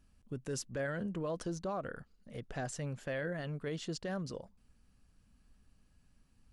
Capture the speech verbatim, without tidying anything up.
With this baron dwelt his daughter, a passing fair and gracious damsel.